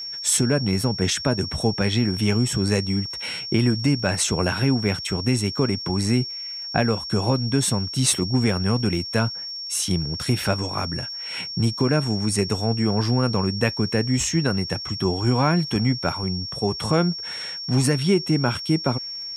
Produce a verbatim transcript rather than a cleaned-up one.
Cela ne les empêche pas de propager le virus aux adultes et le débat sur la réouverture des écoles est posé alors que Ron DeSantis, le gouverneur de l'État, s'y est montré favorable. Nicolas, vous vous êtes rendu en juin dans le Dakota du Sud, un État plutôt rural tenu par une pro-Trump. Vous aviez été marqué par